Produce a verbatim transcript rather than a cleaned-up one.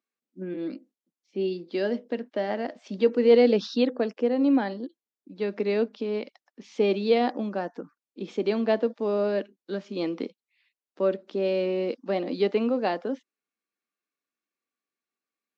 Mm, si yo despertara, si yo pudiera elegir cualquier animal, yo creo que sería un gato. Y sería un gato por lo siguiente, porque, bueno, yo tengo gatos.